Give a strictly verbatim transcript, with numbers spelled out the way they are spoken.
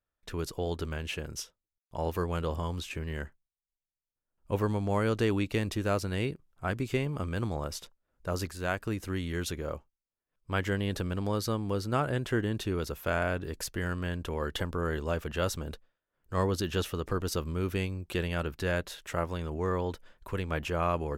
to its old dimensions. Oliver Wendell Holmes, Junior Over Memorial Day weekend two thousand eight, I became a minimalist. That was exactly three years ago. My journey into minimalism was not entered into as a fad, experiment, or temporary life adjustment, nor was it just for the purpose of moving, getting out of debt, traveling the world, quitting my job, or